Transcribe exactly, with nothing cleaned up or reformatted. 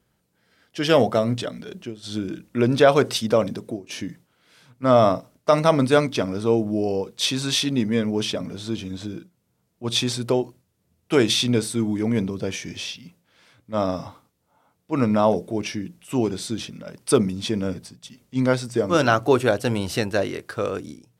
就像我刚刚讲的，就是人家会提到你的过去，那当他们这样讲的时候，我其实心里面我想的事情是，我其实都对新的事物永远都在学习，那不能拿我过去做的事情来证明现在的自己，应该是这样。不能拿过去来证明现在也可以。